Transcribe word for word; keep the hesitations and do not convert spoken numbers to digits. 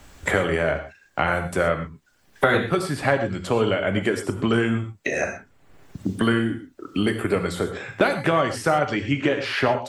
curly hair, and um, Very... he puts his head in the toilet and he gets the blue, yeah, blue liquid on his face. That guy, sadly, he gets shot